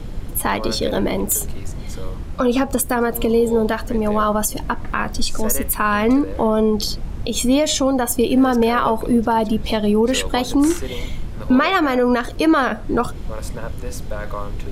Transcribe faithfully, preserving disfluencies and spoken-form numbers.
zeitige Remens. Und ich habe das damals gelesen und dachte mir, wow, was für abartig große Zahlen. Und ich sehe schon, dass wir immer mehr auch über die Periode sprechen. Meiner Meinung nach immer noch